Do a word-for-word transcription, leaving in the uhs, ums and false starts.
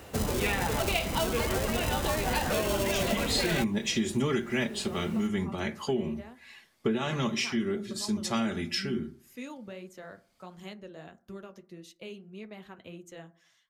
Yeah. Okay, I was looking for another... She keeps saying that she has no regrets about moving back home, but I'm not sure if it's entirely true. Veel beter kan handelen doordat ik dus één meer ben gaan eten,